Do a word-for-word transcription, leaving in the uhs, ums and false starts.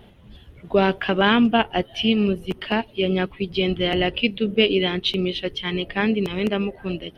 Rwakabamba ati “Muzika ya nyakwigendera Lucky Dube iranshimisha cyane kandi nawe ndamukunda cyane.